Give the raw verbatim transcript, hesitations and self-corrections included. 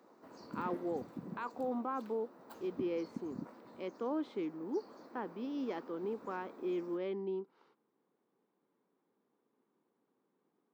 àwọ̀, akọńbàbo, èdè ẹ̀sìn, ẹ̀tọ́ òṣèlú tàbí ìyàtọ̀ nípa èrò ẹni.